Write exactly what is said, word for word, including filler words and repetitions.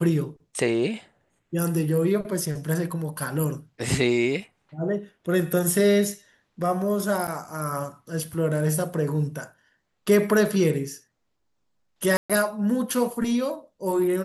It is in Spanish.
frío. Sí, Y donde yo vivo, pues siempre hace como calor, sí. ¿vale? Pero entonces vamos a, a explorar esta pregunta. ¿Qué prefieres? ¿Que haga mucho frío o vivir